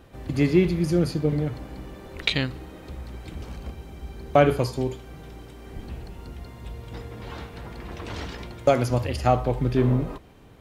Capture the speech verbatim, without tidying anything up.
Die D D-Division ist hier bei mir. Okay. Beide fast tot. Ich sagen, das macht echt hart Bock mit dem